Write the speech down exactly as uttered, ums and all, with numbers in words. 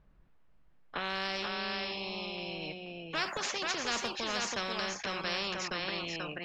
Aí, para conscientizar a população, né, também sobre